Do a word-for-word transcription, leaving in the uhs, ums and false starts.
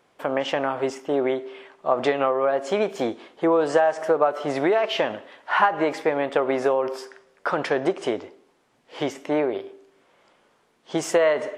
confirmation of his theory of general relativity. He was asked about his reaction had the experimental results contradicted his theory. He said,